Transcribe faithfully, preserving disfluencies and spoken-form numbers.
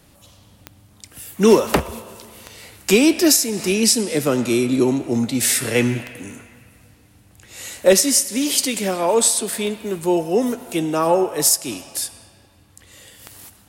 Nur geht es in diesem Evangelium um die Fremden. Es ist wichtig herauszufinden, worum genau es geht.